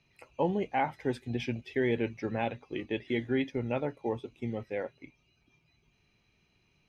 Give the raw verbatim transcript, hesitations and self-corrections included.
Only after his condition deteriorated dramatically did he agree to another course of chemotherapy.